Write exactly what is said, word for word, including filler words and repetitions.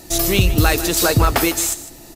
Street life just like my bitch.